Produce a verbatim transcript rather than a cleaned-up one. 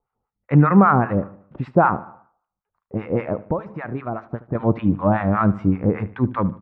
è normale, ci sta. E, e poi si arriva all'aspetto emotivo, eh, anzi è, è tutto